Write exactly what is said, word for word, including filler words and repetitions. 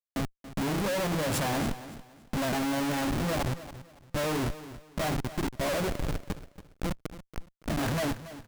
bốn giờ năm giờ sáng là ngày nào cũng là tôi đang chịu khó đấy.